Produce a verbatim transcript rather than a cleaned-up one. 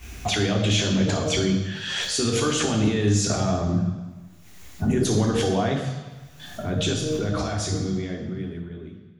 Three, I'll just share my top three. So the first one is um, It's a Wonderful Life. Uh, just a classic movie. I really, really